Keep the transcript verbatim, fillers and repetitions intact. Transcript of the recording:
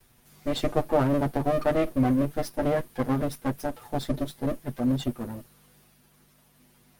Mexikoko hainbat egunkarik manifestariak terroristatzat jo zituzten eta Mexikoran.